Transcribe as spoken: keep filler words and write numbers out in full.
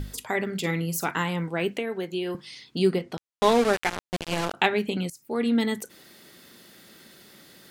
postpartum journey. So I am right there with you. You get the full workout video. Everything is forty minutes